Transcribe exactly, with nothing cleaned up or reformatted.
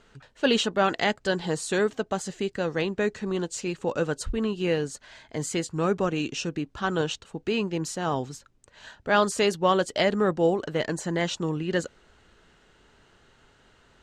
Felicia Brown-Acton has served the Pacifica Rainbow community for over twenty years and says nobody should be punished for being themselves. Brown says while it's admirable that international leaders